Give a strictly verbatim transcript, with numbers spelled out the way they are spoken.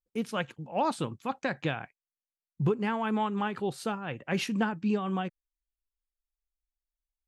it's like, awesome. Fuck that guy. But now I'm on Michael's side. I should not be on Michael's